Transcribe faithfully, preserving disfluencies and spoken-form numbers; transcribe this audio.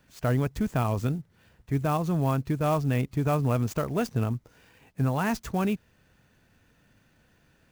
starting with two thousand, two thousand one, two thousand eight, two thousand eleven, start listing them. In the last twenty